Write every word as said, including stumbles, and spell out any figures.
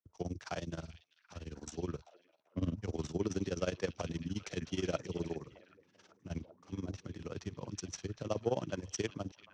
keine Aerosole. Mhm. Aerosole sind ja seit der Pandemie, kennt jeder Aerosole. Und dann kommen manchmal die Leute hier bei uns ins Filterlabor und dann erzählt man